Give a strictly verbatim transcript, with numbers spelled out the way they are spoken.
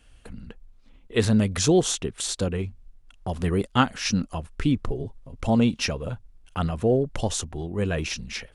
is an exhaustive study of the reaction of people upon each other and of all possible relationships.